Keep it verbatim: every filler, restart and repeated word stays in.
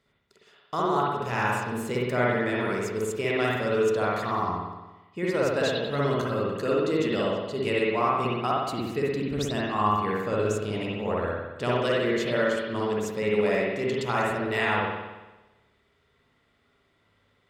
Unlock the past and safeguard your memories with scan my photos dot com. Here's our special promo code GODIGITAL to get a whopping up to fifty percent off your photo scanning order. Don't let your cherished moments fade away. Digitize them now.